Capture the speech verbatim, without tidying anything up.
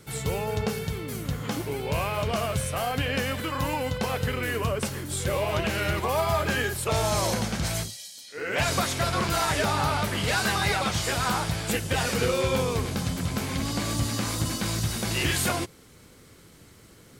Волосами вдруг покрылось все его лицо. Эх, башка дурная, пьяная моя башка, тебя люблю. И все